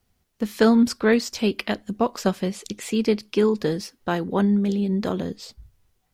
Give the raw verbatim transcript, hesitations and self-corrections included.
The film's gross take at the box office exceeded Gilda's by one million dollars.